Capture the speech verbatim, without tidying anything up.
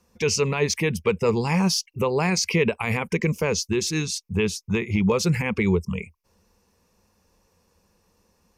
to some nice kids, but the last, the last kid, I have to confess, this is this, the, he wasn't happy with me.